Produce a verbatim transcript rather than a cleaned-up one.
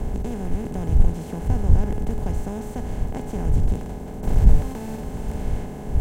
évolue dans les conditions favorables de croissance, a-t-il indiqué.